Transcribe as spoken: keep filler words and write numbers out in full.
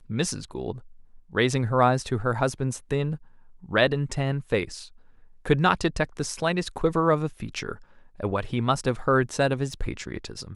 Missus Gould, raising her eyes to her husband's thin, red and tan face, could not detect the slightest quiver of a feature at what he must have heard said of his patriotism.